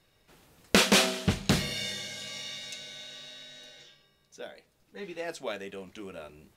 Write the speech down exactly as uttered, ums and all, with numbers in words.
Sorry. Maybe that's why they don't do it on